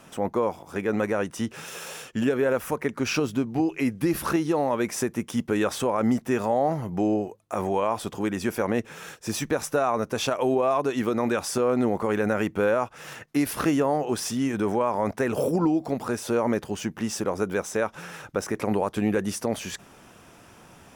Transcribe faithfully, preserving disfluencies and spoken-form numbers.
Ou encore Regan Margheriti. Il y avait à la fois quelque chose de beau et d'effrayant avec cette équipe hier soir à Mitterrand. Beau à voir, se trouver les yeux fermés. Ces superstars, Natasha Howard, Yvonne Anderson ou encore Ilana Ripper. Effrayant aussi de voir un tel rouleau compresseur mettre au supplice leurs adversaires. Basketland aura tenu la distance jusqu'à